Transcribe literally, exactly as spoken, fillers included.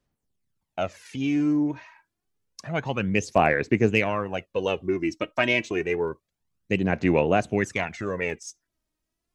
a few, how do I call them, misfires, because they are like beloved movies, but financially they were they did not do well. Last Boy Scout and True Romance